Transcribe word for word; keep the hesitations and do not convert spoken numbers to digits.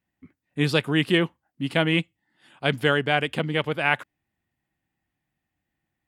And he's like, Riku, Mikami, I'm very bad at coming up with acronyms.